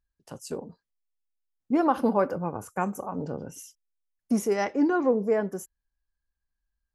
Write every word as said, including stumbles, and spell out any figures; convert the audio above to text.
Meditation. Wir machen heute aber was ganz anderes. Diese Erinnerung während des